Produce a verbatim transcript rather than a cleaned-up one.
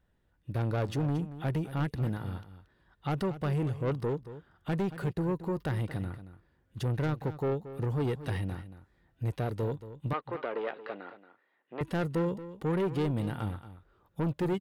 ᱰᱟᱸᱜᱟ ᱡᱩᱢᱤ ᱟᱹᱰᱤ ᱟᱸᱴ ᱢᱮᱱᱟᱜᱼᱟ᱾ ᱟᱫᱚ ᱯᱟᱹᱦᱤᱞ ᱦᱚᱲ ᱫᱚ ᱟᱹᱰᱤ ᱠᱷᱟᱹᱴᱩᱣᱟᱹ ᱠᱚ ᱛᱟᱦᱮᱸ ᱠᱟᱱᱟ, ᱡᱚᱸᱰᱨᱟ ᱠᱚᱠᱚ ᱨᱚᱦᱚᱭᱮᱫ ᱛᱟᱦᱮᱱᱟ᱾ ᱱᱮᱛᱟᱨ ᱫᱚ ᱵᱟᱠᱚ ᱫᱟᱲᱮᱭᱟᱜ ᱠᱟᱱᱟ᱾ ᱱᱮᱛᱟᱨ ᱫᱚ ᱯᱚᱲᱮ ᱜᱮ ᱢᱮᱱᱟᱜᱼᱟ, ᱩᱱᱛᱤᱨᱤᱡ